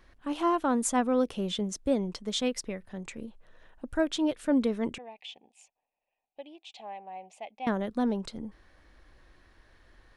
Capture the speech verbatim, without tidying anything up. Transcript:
I have on several occasions been to the Shakespeare country, approaching it from different directions, but each time I am set down at Leamington.